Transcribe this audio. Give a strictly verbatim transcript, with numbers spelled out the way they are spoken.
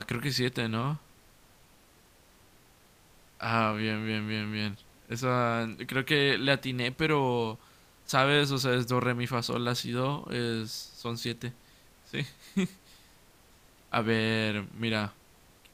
Creo que siete, ¿no? Ah, bien, bien, bien, bien. Esa, creo que le atiné, pero, ¿sabes? O sea, es do, re, mi, fa, sol, la, si, do, es, son siete. Sí. A ver, mira.